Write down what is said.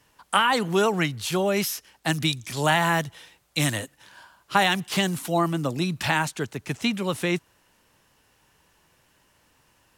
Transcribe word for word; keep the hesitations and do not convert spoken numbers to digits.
I will rejoice and be glad in it. Hi, I'm Ken Foreman, the lead pastor at the Cathedral of Faith.